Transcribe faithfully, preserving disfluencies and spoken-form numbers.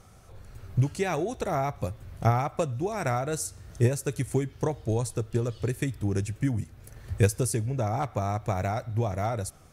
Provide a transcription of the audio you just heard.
do que a outra A P A, a A P A do Araras, esta que foi proposta pela Prefeitura de Piuí. Esta segunda A P A, a A P A do Araras,